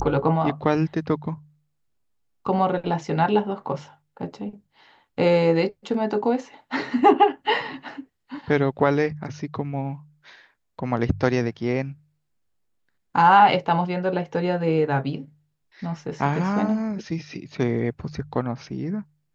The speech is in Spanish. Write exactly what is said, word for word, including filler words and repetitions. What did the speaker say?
colo- ¿Y cómo, cuál te tocó? cómo relacionar las dos cosas, ¿cachai? Eh, de hecho, me tocó ese. Pero cuál es así como, como la historia de quién. Ah, estamos viendo la historia de David. No sé si te suena. Ah, sí, sí, sí, pues sí es conocida.